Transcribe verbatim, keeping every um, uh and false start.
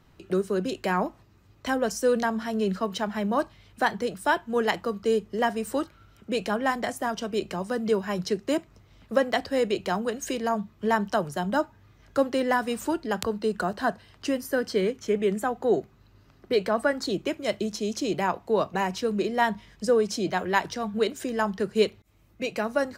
đối với bị cáo. Theo luật sư, năm hai nghìn không trăm hai mươi mốt, Vạn Thịnh Phát mua lại công ty Lavifood. Bị cáo Lan đã giao cho bị cáo Vân điều hành trực tiếp. Vân đã thuê bị cáo Nguyễn Phi Long làm tổng giám đốc. Công ty Lavifood là công ty có thật, chuyên sơ chế, chế biến rau củ. Bị cáo Vân chỉ tiếp nhận ý chí chỉ đạo của bà Trương Mỹ Lan rồi chỉ đạo lại cho Nguyễn Phi Long thực hiện. Bị cáo Vân